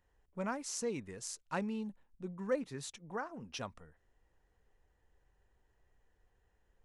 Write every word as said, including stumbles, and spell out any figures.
When I say this, I mean the greatest ground jumper.